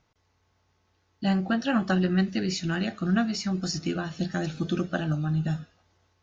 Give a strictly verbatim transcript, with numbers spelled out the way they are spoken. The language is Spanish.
La encuentra notablemente visionaria con una visión positiva acerca del futuro para la humanidad.